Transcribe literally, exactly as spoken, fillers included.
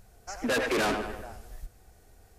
That's enough.